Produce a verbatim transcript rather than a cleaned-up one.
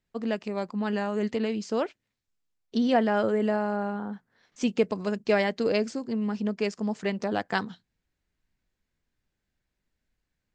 la que va como al lado del televisor y al lado de la... Sí, que, pa- que vaya tu exo, que me imagino que es como frente a la cama.